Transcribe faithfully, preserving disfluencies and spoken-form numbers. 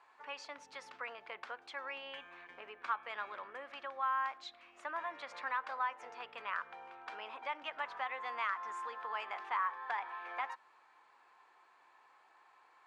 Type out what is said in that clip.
Patients just bring a good book to read, maybe pop in a little movie to watch. Some of them just turn out the lights and take a nap. I mean, it doesn't get much better than that to sleep away that fat, but that's